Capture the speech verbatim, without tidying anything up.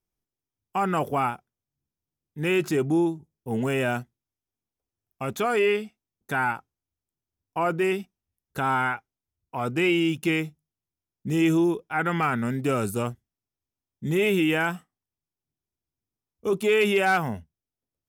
ọ nọkwa na-echegbu onwe ya. Ọ chọghị ka ọ dị ka ọ dịghị ike n'ihu anụmanụ ndị ọzọ. N'ihi ya, oke ehi ahụ